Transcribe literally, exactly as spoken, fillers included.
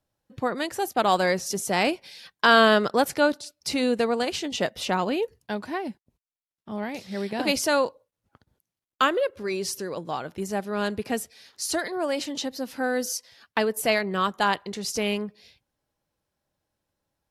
Report mix. That's about all there is to say. Um, let's go t- to the relationship, shall we? Okay. All right. Here we go. Okay. So I'm going to breeze through a lot of these, everyone, because certain relationships of hers, I would say, are not that interesting.